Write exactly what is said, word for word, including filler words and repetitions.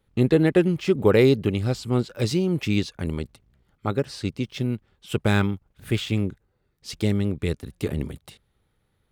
انٹرنیٹن چھِ گۄڈَے دُنیاہَس منٛز عظیٖم چیز أنۍمٕتۍ مگر سۭتۍ چھِن سپیم، فشنگ، سکیمنگ بیترِ تہِ أنۍمٕتۍ۔